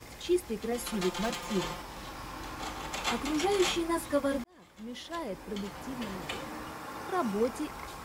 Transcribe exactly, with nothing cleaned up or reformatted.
в чистой красивой квартире. Окружающий нас кавардак мешает продуктивной работе